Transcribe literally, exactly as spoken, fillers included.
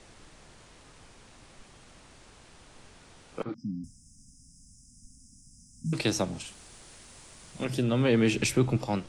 Ok, ok, ça marche. Ok, non, mais, mais je, je peux comprendre.